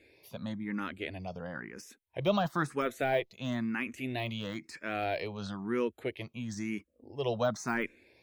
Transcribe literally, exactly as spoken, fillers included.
that maybe you're not getting in other areas. I built my first website in nineteen ninety-eight. Uh, it was a real quick and easy little website.